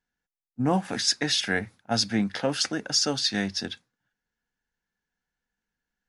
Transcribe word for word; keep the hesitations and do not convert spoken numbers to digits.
Norfolk's history has been closely associated.